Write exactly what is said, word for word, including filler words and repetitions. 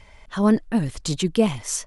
How on earth did you guess?